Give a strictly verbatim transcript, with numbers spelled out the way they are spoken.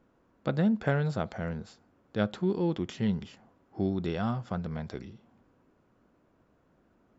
But then parents are parents. They are too old to change who they are fundamentally.